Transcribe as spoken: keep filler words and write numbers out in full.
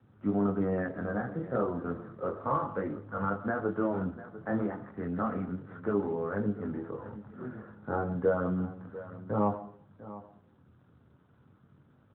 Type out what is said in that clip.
Do you want to be a, in an episode of, of Heartbeat? And I've never done any acting, not even school or anything before. And um, you know,